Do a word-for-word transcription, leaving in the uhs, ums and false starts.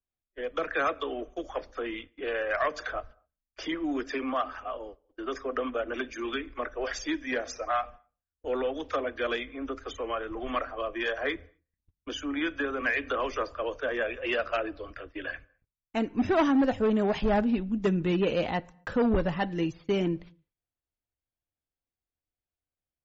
dharka hadda uu ku qabtay codka kii uu watay maaha oo dadkoo dhan baa nala joogay marka wax sii diyaarsanaa oo loogu talagalay in dadka Soomaaliyeed lagu marxabaabiyo ahayd mas'uuliyadeedana cidda hawshaas qabatay ayaa ayaa qaadi doonta dilaan ان muxuu ahaa madaxweyne waxyaabihii ugu dambeeyay ee aad ka wada hadlayseen